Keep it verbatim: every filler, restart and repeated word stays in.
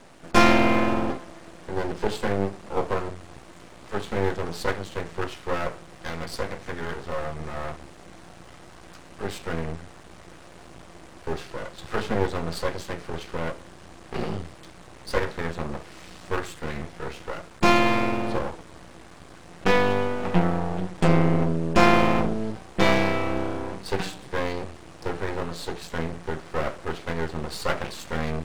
And then the fifth string open, first finger is on the second string, first fret, and my second finger is on uh, first string, first fret. So first finger is on the second string, first fret, second finger is on the first string, first fret. So. Sixth string, third finger is on the sixth string, third fret, first finger is on the second string,